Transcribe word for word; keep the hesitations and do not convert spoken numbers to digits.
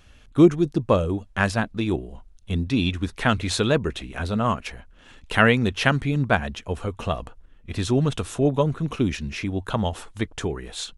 Good with the bow as at the oar, indeed with county celebrity as an archer, carrying the champion badge of her club, it is almost a foregone conclusion she will come off victorious.